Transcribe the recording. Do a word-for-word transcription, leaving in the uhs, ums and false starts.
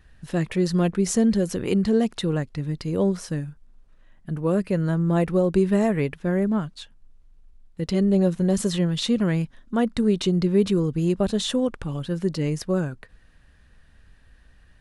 Factories might be centres of intellectual activity also, and work in them might well be varied very much. The tending of the necessary machinery might to each individual be but a short part of the day's work.